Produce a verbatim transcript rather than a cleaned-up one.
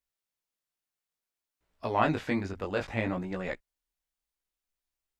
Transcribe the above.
Align the fingers of the left hand on the iliac.